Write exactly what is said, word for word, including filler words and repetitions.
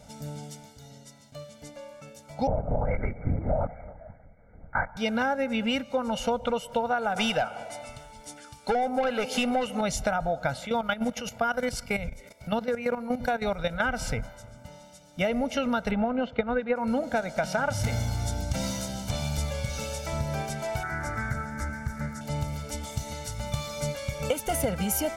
¿Cómo elegimos a quien ha de vivir con nosotros toda la vida? ¿Cómo elegimos nuestra vocación? Hay muchos padres que no debieron nunca de ordenarse y hay muchos matrimonios que no debieron nunca de casarse. Este servicio